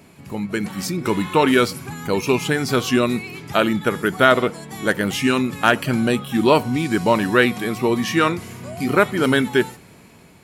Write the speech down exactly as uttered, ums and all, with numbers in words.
con veinticinco victorias, causó sensación al interpretar la canción I Can Make You Love Me de Bonnie Raitt en su audición y rápidamente